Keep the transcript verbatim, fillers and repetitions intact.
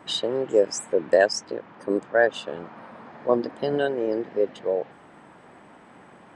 What gives the best compression will depend on the individual.